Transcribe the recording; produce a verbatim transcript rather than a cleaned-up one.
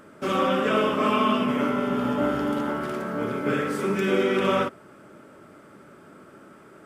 찬양하며 모든 백성들아